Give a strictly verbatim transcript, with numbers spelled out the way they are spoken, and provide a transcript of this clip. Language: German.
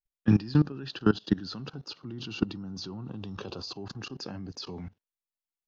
In diesem Bericht wird die gesundheitspolitische Dimension in den Katastrophenschutz einbezogen.